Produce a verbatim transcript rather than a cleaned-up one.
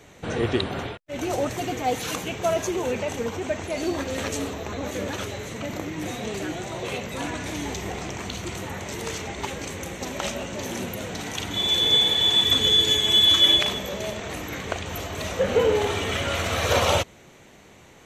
এটাই যদি ওর থেকে যা এক্সপেক্টেড করা ছিল ওইটা করেছে, বাট কেন হলো এরকম হচ্ছে না সেটা তুমি বললাম।